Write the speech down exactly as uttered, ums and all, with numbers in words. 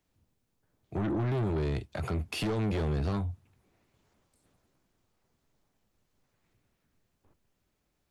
올, 올리는 왜 약간 귀염귀염해서?